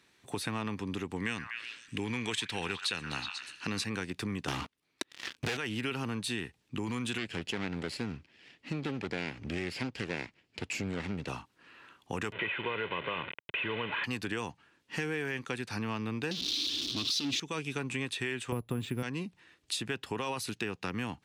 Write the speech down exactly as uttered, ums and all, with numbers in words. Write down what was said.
고생하는 분들을 보면 노는 것이 더 어렵지 않나 하는 생각이 듭니다. 내가 일을 하는지 노는지를 결정하는 것은 행동보다 뇌의 상태가 더 중요합니다. 어렵게 휴가를 받아 비용을 많이 들여 해외여행까지 다녀왔는데 막상 휴가 기간 중에 제일 좋았던 시간이 집에 돌아왔을 때였다며